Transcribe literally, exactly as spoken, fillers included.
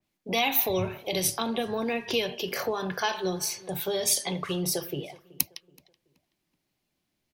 Therefore, it is under monarchy of King Juan Carlos the First and Queen Sofia.